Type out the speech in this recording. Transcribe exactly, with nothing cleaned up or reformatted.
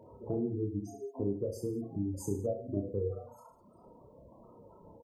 pour les, pour les personnes qui se battent contre